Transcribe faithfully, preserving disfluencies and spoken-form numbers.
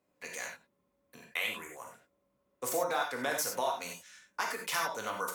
Again, an angry one. Before Doctor Mensah bought me, I could count the number of